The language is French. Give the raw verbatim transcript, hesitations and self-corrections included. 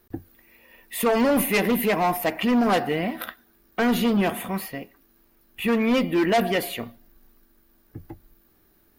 Son nom fait référence à Clément Ader, ingénieur français, pionnier de l'aviation.